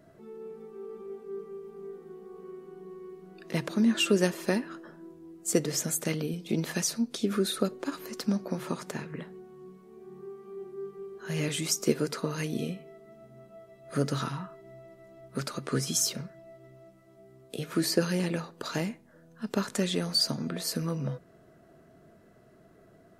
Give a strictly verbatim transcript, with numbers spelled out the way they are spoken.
La première chose à faire, c'est de s'installer d'une façon qui vous soit parfaitement confortable. Réajustez votre oreiller, vos draps, votre position, et vous serez alors prêt à partager ensemble ce moment.